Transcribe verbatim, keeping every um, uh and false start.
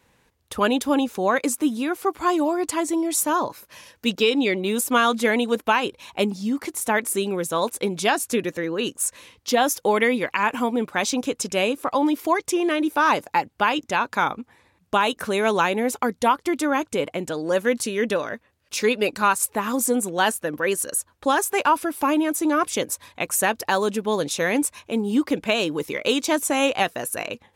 twenty twenty-four is the year for prioritizing yourself. Begin your new smile journey with Byte, and you could start seeing results in just two to three weeks. Just order your at-home impression kit today for only fourteen ninety-five at byte dot com. Byte Clear aligners are doctor-directed and delivered to your door. Treatment costs thousands less than braces. Plus, they offer financing options, accept eligible insurance, and you can pay with your H S A F S A.